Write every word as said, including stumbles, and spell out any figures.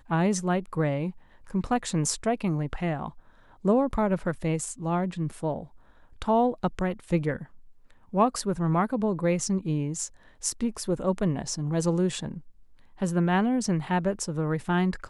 eyes light gray, complexion strikingly pale, lower part of her face large and full, tall, upright figure. Walks with remarkable grace and ease, speaks with openness and resolution, has the manners and habits of a refined